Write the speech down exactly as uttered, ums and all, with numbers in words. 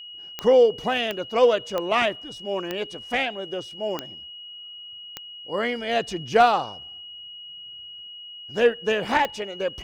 cruel plan to throw at your life this morning, at your family this morning, or even at your job. They're, they're hatching and they're